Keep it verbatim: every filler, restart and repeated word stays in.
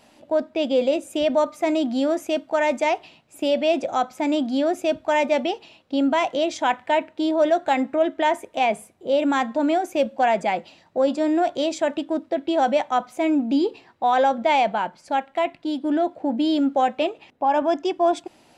করতে গেলে সেভ অপশানে গিয়েও সেভ করা যায়, সেভ এজ অপশানে গিয়েও সেভ করা যাবে, কিংবা এর শর্টকাট কি হলো কন্ট্রোল প্লাস এস, এর মাধ্যমেও সেভ করা যায়। ওই জন্য এর সঠিক উত্তরটি হবে option D, all of the above. Shortcut কিগুলো খুবই ইম্পর্টেন্ট। পরবর্তী প্রশ্ন,